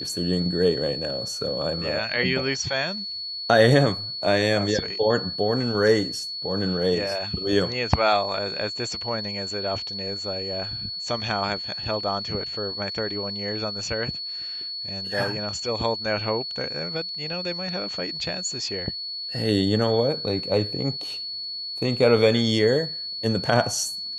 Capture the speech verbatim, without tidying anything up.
Chiefs are doing great right now. So I'm uh, Yeah. Are you a Leafs fan? I am. I am. Oh, Yeah, sweet. born born and raised. Born and raised. Yeah, What about you? me as well. As, as disappointing as it often is, I uh, somehow have h- held on to it for my thirty-one years on this earth, and uh, Yeah. you know, still holding out hope that, uh, but you know, they might have a fighting chance this year. Hey, you know what? Like I think think out of any year in the past